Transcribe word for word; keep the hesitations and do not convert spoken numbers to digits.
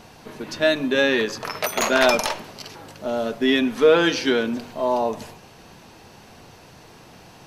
For ten days about uh, the inversion of